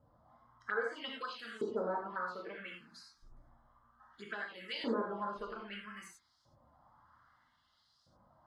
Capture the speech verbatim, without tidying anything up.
A veces nos cuesta mucho amarnos a nosotros mismos. Y para aprender a amarnos a nosotros mismos necesitamos